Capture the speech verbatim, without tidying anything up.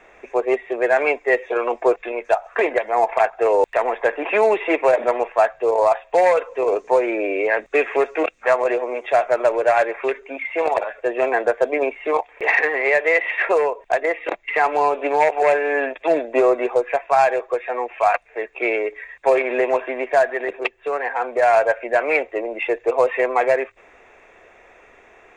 potesse veramente essere un'opportunità. Quindi abbiamo fatto, siamo stati chiusi, poi abbiamo fatto a sport, poi per fortuna abbiamo ricominciato a lavorare fortissimo, la stagione è andata benissimo e adesso, adesso siamo di nuovo al dubbio di cosa fare o cosa non fare, perché poi l'emotività delle persone cambia rapidamente, quindi certe cose magari